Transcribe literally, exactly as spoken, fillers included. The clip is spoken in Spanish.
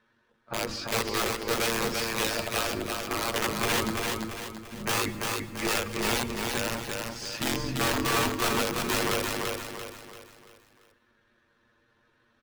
hace referencia al árbol de que brinca sin dolor de la tierra.